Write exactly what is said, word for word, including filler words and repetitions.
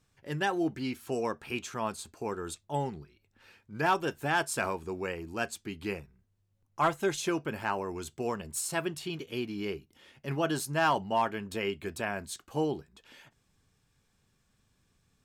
And that will be for Patreon supporters only. Now that that's out of the way, let's begin. Arthur Schopenhauer was born in seventeen eighty-eight in what is now modern-day Gdansk, Poland.